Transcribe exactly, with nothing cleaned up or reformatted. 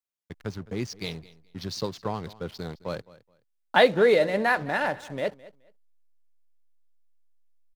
because their base game is just so strong, especially on clay. I agree. And in that match, Mitch,